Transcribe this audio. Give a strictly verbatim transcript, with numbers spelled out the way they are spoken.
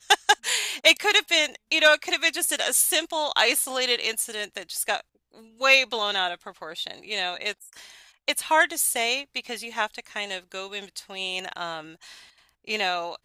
It could have been, you know, it could have been just a, a simple, isolated incident that just got way blown out of proportion. You know, it's it's hard to say because you have to kind of go in between, um, you know.